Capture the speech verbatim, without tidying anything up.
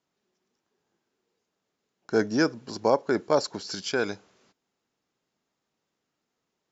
как дед с бабкой пасху встречали